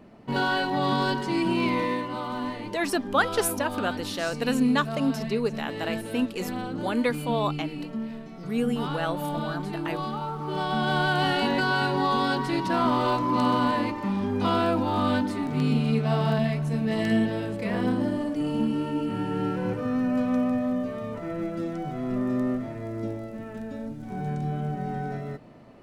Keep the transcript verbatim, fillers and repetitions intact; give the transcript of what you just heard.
I want to hear my... There's a bunch of stuff about this show that has nothing to do with that, that I think is wonderful and really well formed. I, like, I want to talk like, I want to be like the men of Galilee.